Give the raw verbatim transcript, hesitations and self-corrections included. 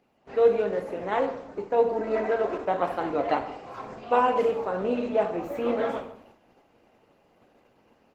territorio nacional está ocurriendo lo que está pasando acá. Padres, familias, vecinos